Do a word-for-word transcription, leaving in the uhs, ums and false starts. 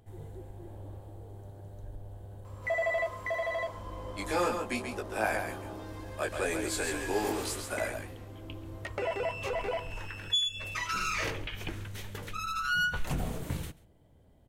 You can't beat the pack by playing the same ball as the pack.